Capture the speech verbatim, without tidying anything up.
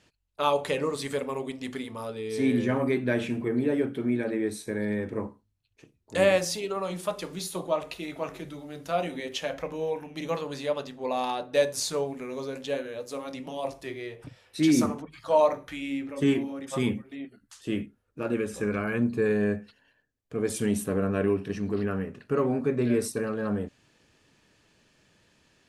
Ah, ok, loro si fermano quindi prima. Sì, diciamo de- che dai cinquemila agli ottomila devi essere pro. Cioè, Eh comunque. sì, no, no, infatti ho visto qualche, qualche documentario che c'è proprio, non mi ricordo come si chiama, tipo la Dead Zone, una cosa del genere, la zona di morte che ci stanno Sì, pure i corpi, proprio sì, rimangono sì, lì. sì, là devi essere Ok, veramente professionista per andare oltre i cinquemila metri, però comunque devi essere in allenamento.